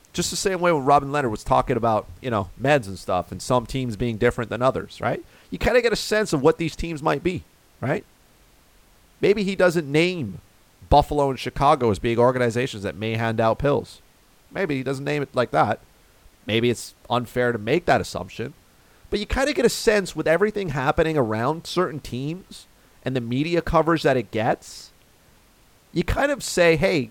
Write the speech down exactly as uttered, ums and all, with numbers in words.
Just the same way when Robin Leonard was talking about, you know, meds and stuff and some teams being different than others, right? You kind of get a sense of what these teams might be, right? Maybe he doesn't name Buffalo and Chicago as being organizations that may hand out pills. Maybe he doesn't name it like that. Maybe it's unfair to make that assumption. But you kind of get a sense with everything happening around certain teams and the media coverage that it gets, you kind of say, hey,